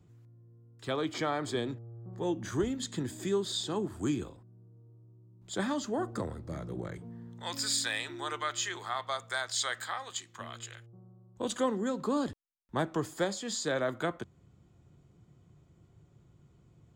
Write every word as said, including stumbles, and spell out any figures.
Kelly chimes in, well, dreams can feel so real. So how's work going, by the way? Well, it's the same. What about you? How about that psychology project? Well, it's going real good. My professor said I've got